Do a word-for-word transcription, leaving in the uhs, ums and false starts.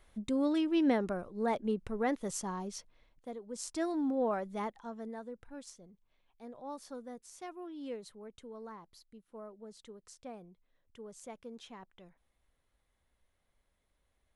Duly remember, let me parenthesize, that it was still more that of another person, and also that several years were to elapse before it was to extend to a second chapter.